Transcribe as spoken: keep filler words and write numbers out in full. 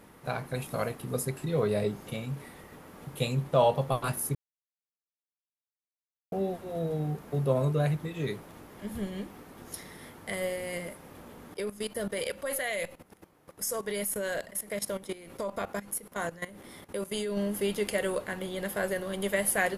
contar aquela história que você criou. E aí quem, quem topa participar é o, o dono do R P G. Uhum. É, eu vi também... Pois é, sobre essa, essa questão de topar participar, né? Eu vi um vídeo que era a menina fazendo o aniversário